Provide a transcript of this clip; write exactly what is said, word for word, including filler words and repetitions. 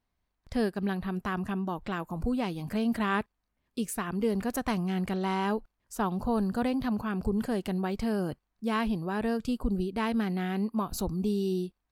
เธอกำลังทำตามคำบอกกล่าวของผู้ใหญ่อย่างเคร่งครัดอีกสามเดือนก็จะแต่งงานกันแล้วสองคนก็เร่งทำความคุ้นเคยกันไว้เถิดย่าเห็นว่าฤกษ์ที่คุณวิได้มานั้นเหมาะสมดี